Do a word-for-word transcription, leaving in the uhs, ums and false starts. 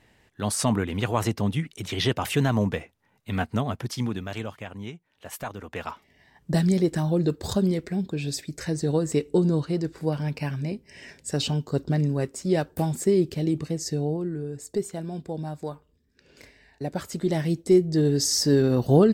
L'ensemble Les Miroirs étendus est dirigé par Fiona Mombay. Et maintenant, un petit mot de Marie-Laure Garnier, la star de l'opéra. Damiel est un rôle de premier plan que je suis très heureuse et honorée de pouvoir incarner, sachant qu'Othman Louati a pensé et calibré ce rôle spécialement pour ma voix. La particularité de ce rôle,